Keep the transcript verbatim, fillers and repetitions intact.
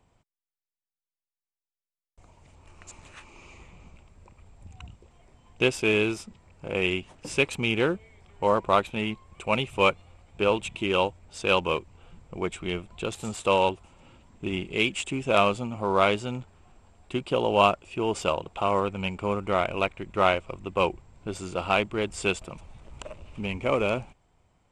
This is a six meter or approximately twenty foot bilge keel sailboat, which we have just installed the H two thousand Horizon two kilowatt fuel cell to power the Minn Kota drive, electric drive of the boat. This is a hybrid system. Minn Kota